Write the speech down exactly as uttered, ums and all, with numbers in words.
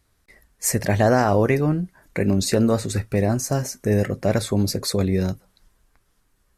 Se traslada a Oregón, renunciando a sus esperanzas de derrotar su homosexualidad.